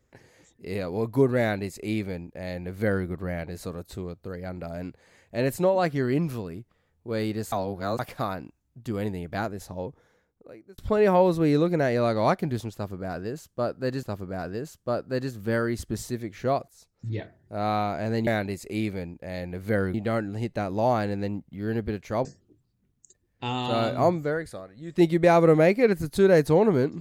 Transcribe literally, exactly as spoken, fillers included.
Yeah, well, a good round is even, and a very good round is sort of two or three under. And, and it's not like you're Inverleigh, where you just, oh, well, I can't do anything about this hole. Like, there's plenty of holes where you're looking at, you're like, oh, I can do some stuff about this, but they're just stuff about this, but they're just very specific shots. Yeah. Uh, and then your round is even, and a very, you don't hit that line, and then you're in a bit of trouble. Um, so I'm very excited. You think you'll be able to make it? It's a two-day tournament.